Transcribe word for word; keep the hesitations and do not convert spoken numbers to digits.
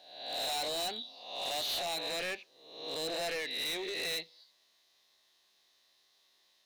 কারণ হচ্ছে আকবরের দরবারের ডিউটিতে